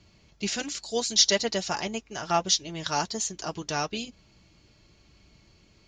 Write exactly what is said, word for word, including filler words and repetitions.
Die fünf großen Städte der Vereinigten Arabischen Emirate sind Abu Dhabi